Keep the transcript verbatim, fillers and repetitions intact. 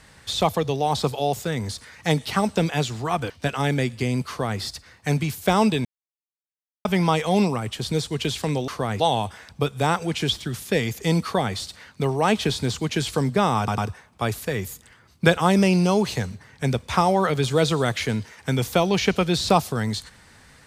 suffer the loss of all things, and count them as rubbish, that I may gain Christ, and be found in him, having my own righteousness, which is from the Christ law, but that which is through faith in Christ, the righteousness which is from God by faith, that I may know him, and the power of his resurrection, and the fellowship of his sufferings,